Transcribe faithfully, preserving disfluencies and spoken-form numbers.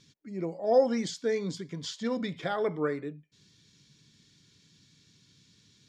you know, all these things that can still be calibrated